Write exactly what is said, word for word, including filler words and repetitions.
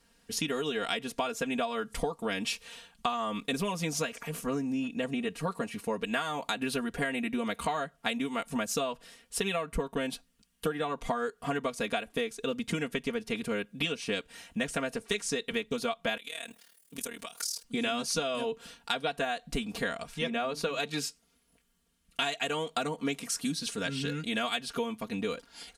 receipt earlier, I just bought a seventy dollars torque wrench. Um, and it's one of those things like I've really need, never needed a torque wrench before, but now I, there's a repair I need to do on my car. I can do it my, for myself. seventy dollars torque wrench, thirty dollars part, one hundred bucks I got it fixed. It'll be two hundred fifty dollars if I take it to a dealership. Next time I have to fix it, if it goes out bad again, it'll be thirty bucks, you know? So yep. I've got that taken care of, yep. you know? So I just... I, I don't I don't make excuses for that mm-hmm. shit, you know? I just go and fucking do it.